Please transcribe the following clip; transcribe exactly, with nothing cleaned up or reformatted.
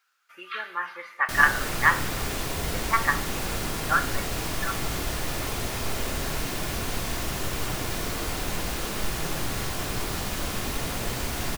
El sencillo más destacado del álbum es la canción Don't Let Me Go.